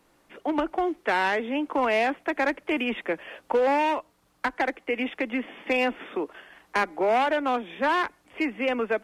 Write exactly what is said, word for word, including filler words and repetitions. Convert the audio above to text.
uma contagem com esta característica, com a característica de censo. Agora nós já fizemos a